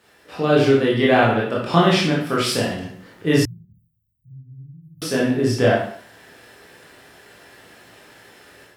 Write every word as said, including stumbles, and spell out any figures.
pleasure they get out of it. The punishment for sin is sin is death.